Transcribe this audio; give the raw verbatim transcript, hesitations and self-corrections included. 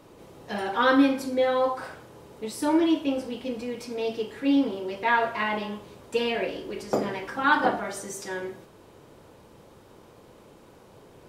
uh, almond milk. There's so many things we can do to make it creamy without adding dairy, which is going to clog up our system.